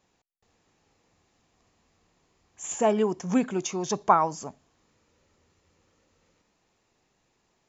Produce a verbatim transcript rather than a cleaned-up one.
салют выключи уже паузу